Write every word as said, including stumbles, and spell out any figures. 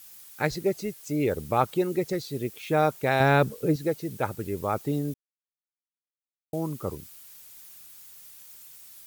اَسہِ گژھِ ژیر باقین گژھِ اَسہِ رکشا کیب أسۍ گژھِ دہ بجے واتٕنۍ فون کرُن